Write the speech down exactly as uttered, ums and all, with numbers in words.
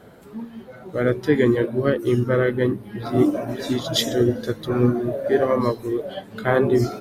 Barateganya guha imbaraga ibyiciro bitatu mu mupira w'amaguru kandi